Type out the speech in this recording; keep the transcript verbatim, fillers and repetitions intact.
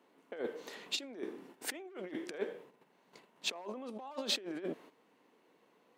Evet. Şimdi finger grip'te çaldığımız bazı şeyleri